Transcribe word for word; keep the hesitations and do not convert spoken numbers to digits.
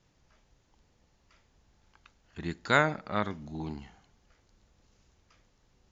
река аргунь